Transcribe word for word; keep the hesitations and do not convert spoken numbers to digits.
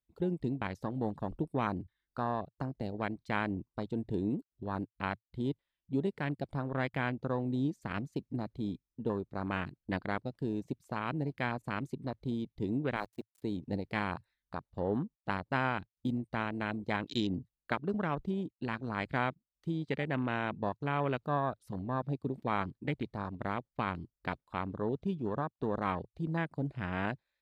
ครึ่งถึงบ่ายสองโมงของทุกวันก็ตั้งแต่วันจันทร์ไปจนถึงวันอาทิตย์อยู่ด้วยกันกับทางรายการตรงนี้สามสิบนาทีโดยประมาณนะครับก็คือ สิบสามนาฬิกาสามสิบนาทีถึงเวลา สิบสี่นาฬิกากับผมตาตาอินตานามยางอินกับเรื่องราวที่หลากหลายครับที่จะได้นำมาบอกเล่าแล้วก็ส่งมอบให้คุณผู้ฟังได้ติดตามรับฟังกับความรู้ที่อยู่รอบตัวเราที่น่าค้นหา